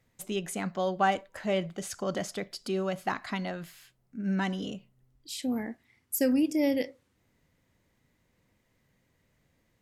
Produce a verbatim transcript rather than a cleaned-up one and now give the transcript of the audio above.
the example, what could the school district do with that kind of money? Sure. So we did